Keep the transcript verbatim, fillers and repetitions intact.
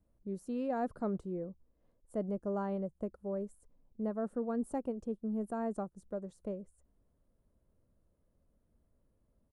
"You see, I've come to you," said Nikolai in a thick voice, never for one second taking his eyes off his brother's face.